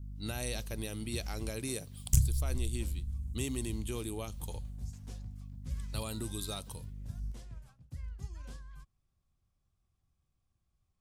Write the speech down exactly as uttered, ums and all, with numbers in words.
naye akaniambia, angalia, usifanye hivi. Mimi ni mjoli wako na wa ndugu zako.